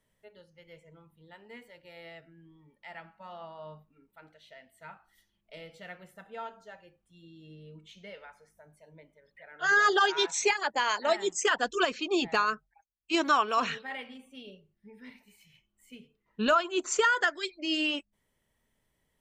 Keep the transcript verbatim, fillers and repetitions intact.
credo svedese, non finlandese, che mh, era un po' mh, fantascienza. E c'era questa pioggia che ti uccideva sostanzialmente perché erano Ah, l'ho ghiacciati. iniziata, l'ho Eh, iniziata, tu l'hai eh, finita? Io no, l'ho sì, mi pare di sì, mi pare di sì, sì. l'ho iniziata, quindi